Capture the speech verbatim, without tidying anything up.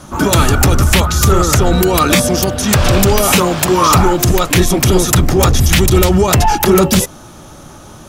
Bah, y'a pas de vaccin sans moi, les sons gentils pour moi. Sans bois, je m'emboîte les ambiances de boîte. Tu veux de la watt, de la douce.